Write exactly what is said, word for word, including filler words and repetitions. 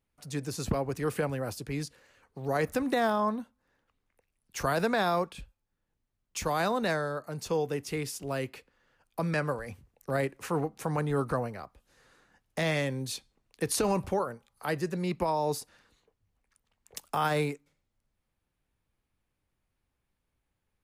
to do this as well with your family recipes. Write them down, try them out, trial and error until they taste like a memory, right? For, from when you were growing up. And it's so important. I did the meatballs. I